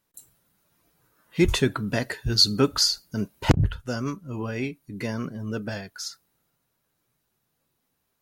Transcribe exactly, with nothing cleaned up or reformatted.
He took back his books and packed them away again in the bags.